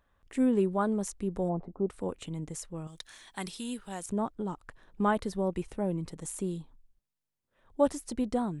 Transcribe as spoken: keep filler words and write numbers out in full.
Truly, one must be born to good fortune in this world, and he who has not luck might as well be thrown into the sea. What is to be done?